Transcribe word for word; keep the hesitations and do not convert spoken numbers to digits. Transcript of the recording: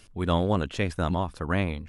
We don't want to chase them off the range.